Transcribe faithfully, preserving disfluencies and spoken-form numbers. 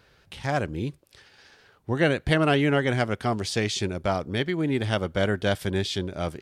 Academy. We're going to, Pam and I, you and I are going to have a conversation about maybe we need to have a better definition of